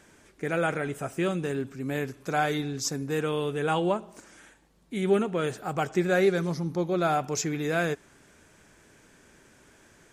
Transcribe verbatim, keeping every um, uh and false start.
que era la realización del primer trail sendero del agua. Y bueno, pues a partir de ahí vemos un poco la posibilidad de